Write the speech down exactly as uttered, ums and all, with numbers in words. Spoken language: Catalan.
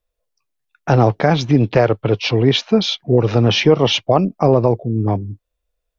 En el cas d'intèrprets solistes, l'ordenació respon a la del cognom.